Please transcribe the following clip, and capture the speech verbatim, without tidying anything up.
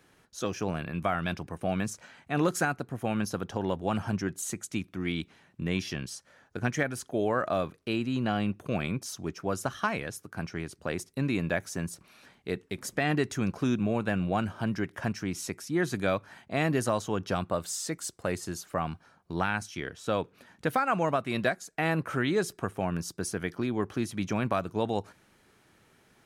social and environmental performance, and looks at the performance of a total of one hundred sixty-three nations. The country had a score of eighty-nine points, which was the highest the country has placed in the index since it expanded to include more than one hundred countries six years ago, and is also a jump of six places from last year. So to find out more about the index and Korea's performance specifically, we're pleased to be joined by the global